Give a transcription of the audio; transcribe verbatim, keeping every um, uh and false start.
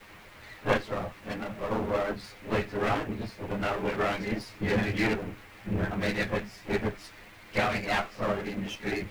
That's right. And uh, all roads lead to Rome. You just want to know where Rome is. Yeah, it's beautiful. Yeah. I mean, if it's if it's going outside of industry,